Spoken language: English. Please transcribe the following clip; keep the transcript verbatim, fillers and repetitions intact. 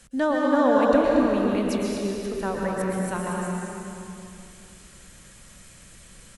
No, no, I don't know, you answered Youth without raising his eyes.